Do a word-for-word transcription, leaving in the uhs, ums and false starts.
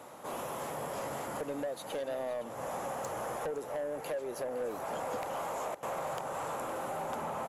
pretty much can um, hold his own, carry his own weight.